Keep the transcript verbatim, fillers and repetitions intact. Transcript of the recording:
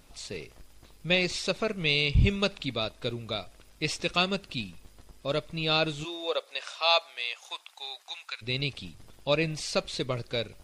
से। मैं इस सफर में हिम्मत की बात करूंगा, इस्तिकामत की और अपनी आरजू और अपने ख्वाब में खुद को गुम कर देने की, और इन सब से बढ़कर